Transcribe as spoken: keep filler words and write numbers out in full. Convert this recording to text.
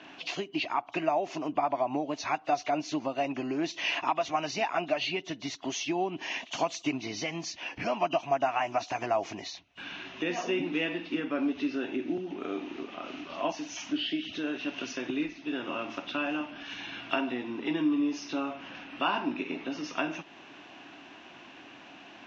friedlich abgelaufen und Barbara Moritz hat das ganz souverän gelöst. Aber es war eine sehr engagierte Diskussion, trotz dem Dissens. Hören wir doch mal da rein, was da gelaufen ist. Deswegen werdet ihr bei, mit dieser E U-Aufsichtsgeschichte, ich habe das ja gelesen, bin in eurem Verteiler, an den Innenminister Baden gehen. Das ist einfach...